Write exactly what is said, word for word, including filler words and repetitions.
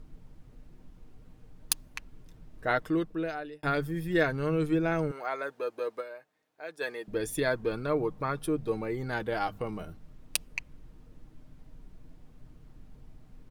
Kaklo kple alĩha vivia nyɔnuvi la ŋu ale gbegbe be edze nɛ gbe sia gbe ne wòkpã tso dome yina ɖe aƒe me.